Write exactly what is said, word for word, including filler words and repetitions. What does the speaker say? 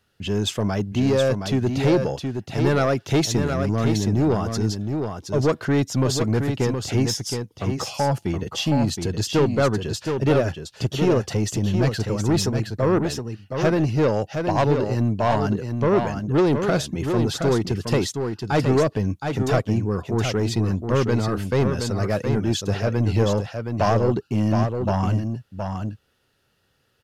from idea, from to, idea the table. to the table. And then I like tasting and, and I like learning the nuances, the nuances of what creates the most significant most tastes from coffee to cheese to distilled beverages. I did a tequila tasting in Mexico and recently bourbon. Heaven Hill bottled in bond bourbon really impressed me from the story to the taste. I grew up in Kentucky where horse racing and bourbon are famous, and I got introduced to Heaven Hill bottled in bond.